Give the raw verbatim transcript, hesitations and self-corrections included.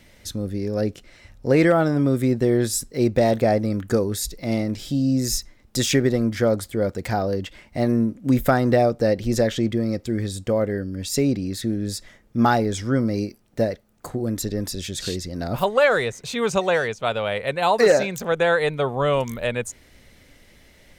this movie. Like, later on in the movie, there's a bad guy named Ghost, and he's distributing drugs throughout the college. And we find out that he's actually doing it through his daughter, Mercedes, who's Maya's roommate. That coincidence is just crazy enough. Hilarious. She was hilarious, by the way. And all the yeah. scenes where they're in the room and it's